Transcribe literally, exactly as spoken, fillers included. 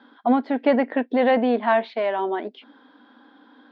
Ama Türkiye'de kırk lira değil her şeye rağmen. iki